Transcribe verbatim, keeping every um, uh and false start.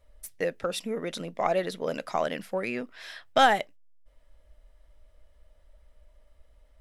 the person who originally bought it is willing to call it in for you. But